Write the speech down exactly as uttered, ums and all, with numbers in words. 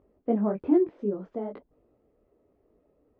Then Hortensio said,